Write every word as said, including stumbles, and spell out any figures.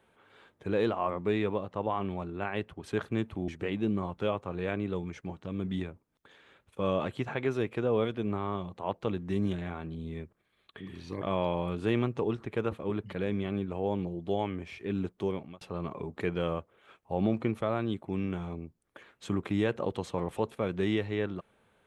تلاقي العربية بقى طبعا ولعت وسخنت، ومش بعيد انها تعطل يعني لو مش مهتم بيها. فاكيد حاجة زي كده وارد انها تعطل الدنيا يعني. بالظبط. آه زي ما انت قلت كده في اول الكلام، يعني اللي هو الموضوع مش قلة طرق مثلا او كده. هو ممكن فعلا يكون آم، سلوكيات او تصرفات فردية هي اللي